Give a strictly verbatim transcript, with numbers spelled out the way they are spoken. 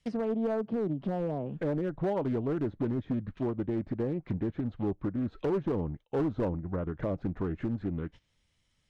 Radio K D K A. An air quality alert has been issued for the day today. Conditions will produce ozone, ozone rather concentrations in the